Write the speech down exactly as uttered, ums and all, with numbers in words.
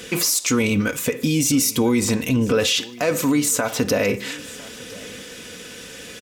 live stream for Easy Stories in English every Saturday.